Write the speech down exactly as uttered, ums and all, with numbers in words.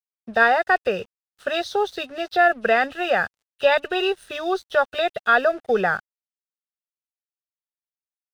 ᱫᱟᱭᱟ ᱠᱟᱛᱮ Fresho signature brand ᱨᱮᱭᱟᱜ ᱠᱮᱰᱵᱮᱨᱤ ᱯᱷᱤᱭᱩᱡᱽ ᱪᱚᱠᱞᱮᱴ ᱟᱞᱚᱢ ᱠᱩᱞᱟ ᱾